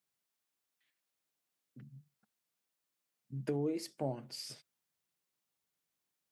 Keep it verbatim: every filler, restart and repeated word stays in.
Dois pontos.